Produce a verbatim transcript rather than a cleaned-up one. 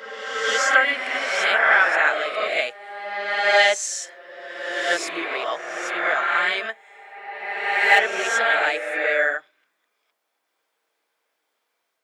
just started kind of saying where I was at, like, okay, let's just be real. Let's be real. I'm at a place in my life where